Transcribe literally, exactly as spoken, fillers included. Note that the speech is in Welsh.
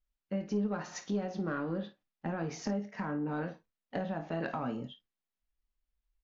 y dirwasgiad mawr, yr oesoedd canol, y rhyfel oer.